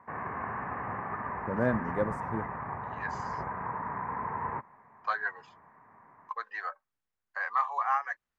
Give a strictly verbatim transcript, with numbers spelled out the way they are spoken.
تمام، إجابة صحيحة. يس. طيب يا باشا، خد دي بقى. ما هو أعلى